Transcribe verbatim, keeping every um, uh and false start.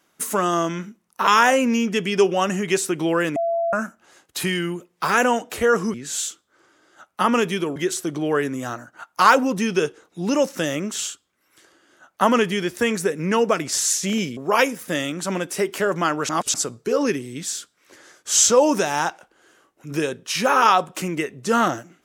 from I need to be the one who gets the glory in the honor to I don't care who is. I'm going to do the gets the glory and the honor. I will do the little things. I'm going to do the things that nobody sees. Right things. I'm going to take care of my responsibilities so that the job can get done.